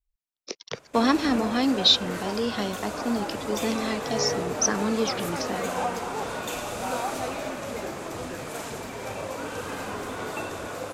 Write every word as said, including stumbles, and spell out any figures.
با هم هماهنگ بشیم، ولی حقیقت اینه که توی ذهن هر کسی زمان یه جوری می‌گذره.